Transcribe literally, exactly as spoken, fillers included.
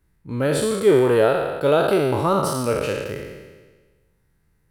मैसूर के वोडेयार कला के महान संरक्षक थे।